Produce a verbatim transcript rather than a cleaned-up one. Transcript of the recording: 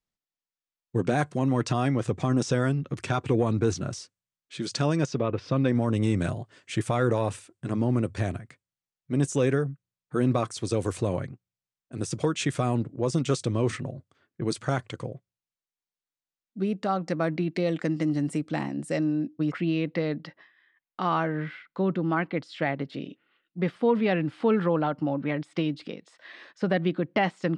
We're back one more time with Aparna Saran of Capital One Business. She was telling us about a Sunday morning email she fired off in a moment of panic. Minutes later, her inbox was overflowing, and the support she found wasn't just emotional, it was practical. We talked about detailed contingency plans, and we created our go-to-market strategy. Before we are in full rollout mode, we had stage gates so that we could test and